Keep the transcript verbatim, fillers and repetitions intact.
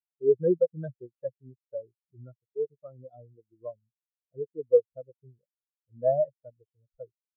There was no better method of checking this trade than that of fortifying the island of Luzon, a little above Tabatinga, and there establishing a post.